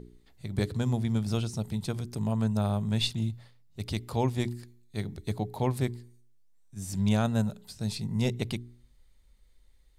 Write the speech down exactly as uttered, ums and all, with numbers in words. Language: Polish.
Jakby jak my mówimy wzorzec napięciowy, to mamy na myśli jakiekolwiek, jakby, jakąkolwiek zmianę, w sensie nie, jakie,